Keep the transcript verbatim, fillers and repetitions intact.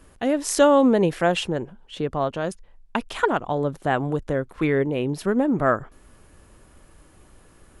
I have so many freshmen, she apologized. I cannot all of them with their queer names remember.